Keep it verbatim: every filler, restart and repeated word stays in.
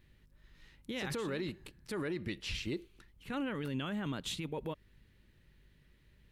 Yeah, so it's actually, already it's already a bit shit. You kind of don't really know how much. What what?